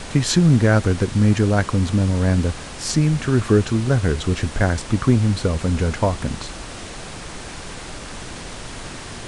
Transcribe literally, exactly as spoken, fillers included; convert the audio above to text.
He soon gathered that Major Lackland's memoranda seemed to refer to letters which had passed between himself and Judge Hawkins.